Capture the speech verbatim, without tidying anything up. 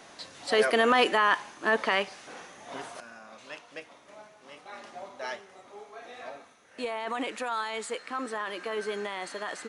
So he's going to make that. Okay. Yeah, when it dries, it comes out and it goes in there. So that's